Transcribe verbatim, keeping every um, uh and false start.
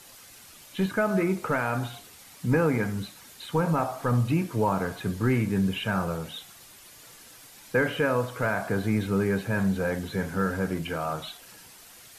She's come to eat crabs. Millions swim up from deep water to breed in the shallows. Their shells crack as easily as hen's eggs in her heavy jaws.